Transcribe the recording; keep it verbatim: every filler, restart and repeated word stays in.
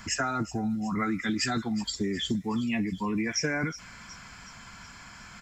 como radicalizada como se suponía que podría ser.